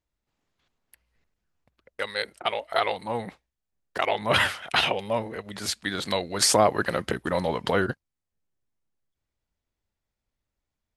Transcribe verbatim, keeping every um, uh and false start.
I mean, I don't, I don't know. I don't know. I don't know. We just, we just know which slot we're gonna pick. We don't know the player.